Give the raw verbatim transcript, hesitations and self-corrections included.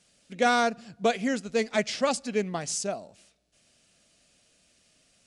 God, but here's the thing, I trusted in myself.